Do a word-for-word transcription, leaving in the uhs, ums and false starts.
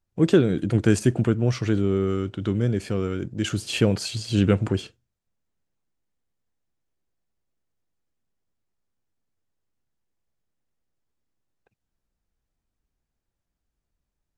Ok, donc t'as décidé complètement changer de, de domaine et faire euh, des choses différentes, si, si j'ai bien compris.